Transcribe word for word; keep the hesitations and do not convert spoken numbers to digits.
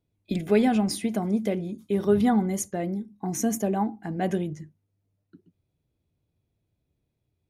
Il voyage ensuite en Italie et revient en Espagne en s'installant à Madrid.